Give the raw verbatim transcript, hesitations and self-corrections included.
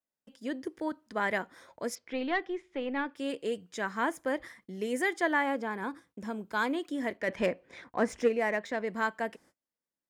एक युद्धपोत द्वारा ऑस्ट्रेलिया की सेना के एक जहाज पर लेजर चलाया जाना धमकाने की हरकत है। ऑस्ट्रेलिया रक्षा विभाग का